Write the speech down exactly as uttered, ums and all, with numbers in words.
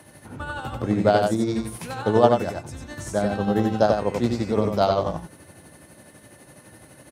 pribadi, keluarga, dan pemerintah Provinsi Gorontalo